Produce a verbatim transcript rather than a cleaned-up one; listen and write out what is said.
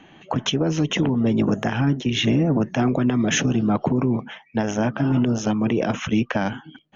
Ku kibazo cy'ubumenyi budahagije butangwa n'amashuri makuru na za kaminuza muri Afurika